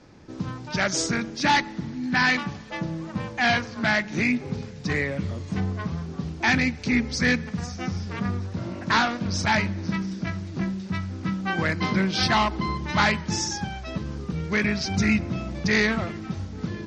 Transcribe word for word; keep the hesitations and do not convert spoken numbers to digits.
Just a jackknife, as McHeath did, and he keeps it out of sight. When the shark bites with his teeth, dear,